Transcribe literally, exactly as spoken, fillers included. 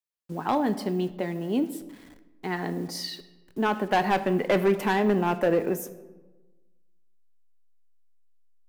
well and to meet their needs. And not that that happened every time, and not that it was